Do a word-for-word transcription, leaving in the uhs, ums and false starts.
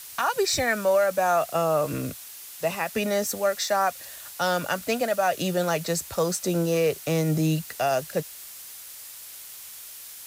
I'll be sharing more about um, the happiness workshop. Um, I'm thinking about even like just posting it in the uh,